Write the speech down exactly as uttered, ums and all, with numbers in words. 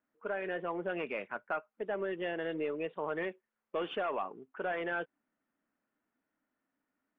우크라이나 정상에게 각각 회담을 제안하는 내용의 서한을 러시아와 우크라이나